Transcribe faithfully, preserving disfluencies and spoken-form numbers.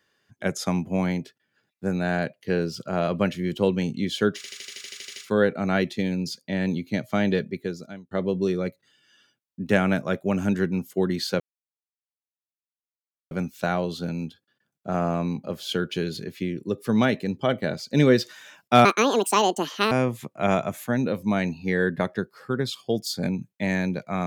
at some point than that, because uh, a bunch of you told me you searched for it on iTunes and you can't find it because I'm probably like down at like one hundred forty-seven thousand um, of searches if you look for Mike in podcasts. Anyways, uh, I am excited to have uh, a friend of mine here, Doctor Curtis Holtzen, and um,